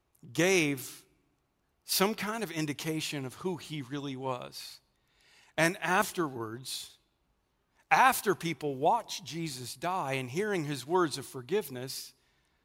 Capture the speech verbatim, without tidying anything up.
gave some kind of indication of who he really was. And afterwards, after people watched Jesus die and hearing his words of forgiveness,